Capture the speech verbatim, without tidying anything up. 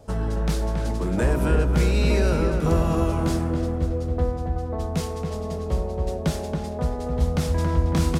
We'll never be apart.